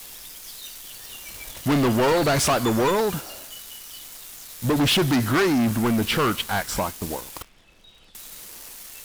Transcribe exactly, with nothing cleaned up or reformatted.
when the world acts like the world, but we should be grieved when the church acts like the world.